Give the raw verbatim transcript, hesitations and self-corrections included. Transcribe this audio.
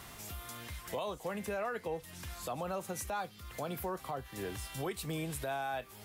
Well, according to that article, someone else has stacked twenty-four cartridges, which means that